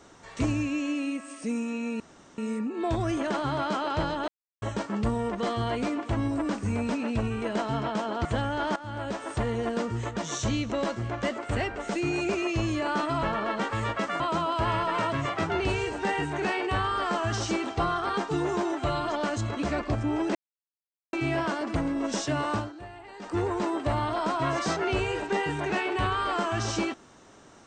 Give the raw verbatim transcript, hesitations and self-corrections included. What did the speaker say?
Ti si moja nova infuzija za cel život, percepcija. Niz beskraj naših patuvaš i kako furija duša lekuvaš. Niz beskraj naših